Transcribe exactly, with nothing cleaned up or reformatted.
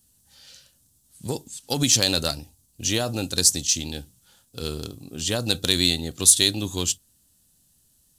Vo, obyčajná daň. Žiadny trestný čin, e, žiadne previnenie, proste jednoducho